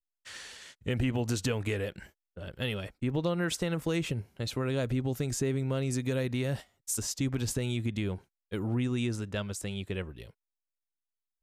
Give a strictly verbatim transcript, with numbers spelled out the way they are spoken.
And people just don't get it. But anyway, people don't understand inflation. I swear to God, people think saving money is a good idea. It's the stupidest thing you could do. It really is the dumbest thing you could ever do.